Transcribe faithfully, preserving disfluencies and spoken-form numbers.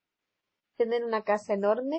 Tener una casa enorme